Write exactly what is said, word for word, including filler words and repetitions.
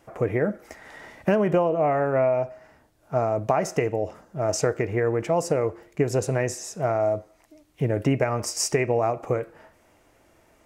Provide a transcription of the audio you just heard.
put here. And then we built our uh, uh, bistable uh, circuit here, which also gives us a nice uh, you know, debounced stable output